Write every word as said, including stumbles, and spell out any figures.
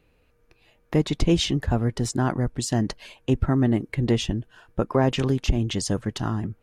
Vegetation cover does not represent a permanent condition, but gradually changes over time.